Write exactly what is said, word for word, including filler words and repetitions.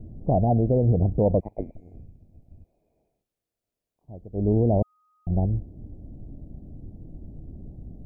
ก่อนหน้านี้ก็ยังเห็นทำตัวประกายใครจะไปรู้เราว่านั้น